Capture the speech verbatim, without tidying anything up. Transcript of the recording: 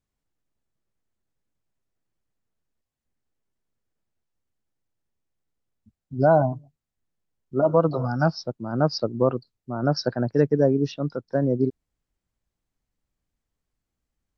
لا لا، برضه مع نفسك، مع نفسك برضه، مع نفسك. انا كده كده هجيب الشنطة التانية دي.